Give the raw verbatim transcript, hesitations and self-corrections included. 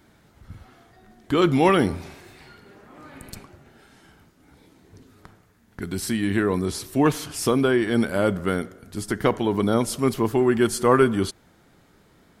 Good morning. Good to see you here on this fourth Sunday in Advent. Just a couple of announcements before we get started. You'll